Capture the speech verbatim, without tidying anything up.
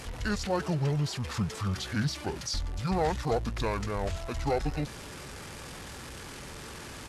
It's like a wellness retreat for your taste buds. You're on Tropic Time now at Tropical